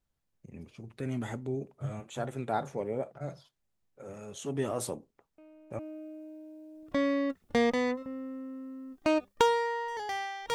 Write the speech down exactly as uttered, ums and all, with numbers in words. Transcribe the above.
يعني مشروب تاني بحبه، آه، مش عارف انت عارفه ولا لأ. آه، صوبيا قصب.